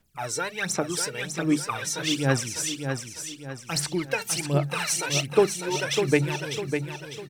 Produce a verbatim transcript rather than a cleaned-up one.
Azaria s-a dus înaintea lui Asa și i-a zis: ascultați-mă, Asa și toți Iuda și Beniamin,